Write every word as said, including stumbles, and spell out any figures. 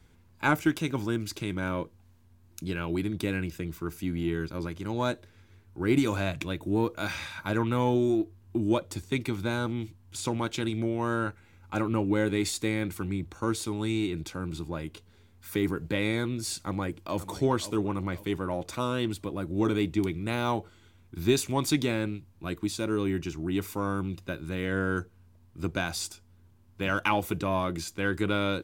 After King of Limbs came out, you know, we didn't get anything for a few years. I was like, you know what? Radiohead, like, what? Uh, I don't know what to think of them so much anymore. I don't know where they stand for me personally in terms of, like, favorite bands. I'm like, of I'm course like, they're one of my favorite all times, but, like, what are they doing now? This, once again, like we said earlier, just reaffirmed that they're the best. They're alpha dogs. They're gonna